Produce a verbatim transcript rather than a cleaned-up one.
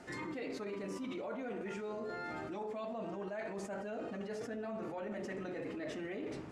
Okay, so you can see the audio and visual, no problem, no lag, no stutter. Let me just turn down the volume and take a look at the connection rate.